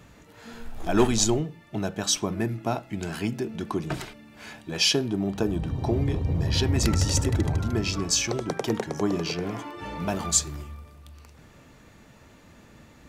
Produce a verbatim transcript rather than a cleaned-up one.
À l'horizon, on n'aperçoit même pas une ride de collines. La chaîne de montagnes de Kong n'a jamais existé que dans l'imagination de quelques voyageurs mal renseignés.